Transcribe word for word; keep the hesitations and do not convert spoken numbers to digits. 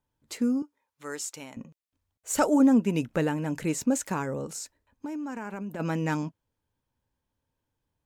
two verse ten. Sa unang dinig pa lang ng Christmas carols, may mararamdaman ng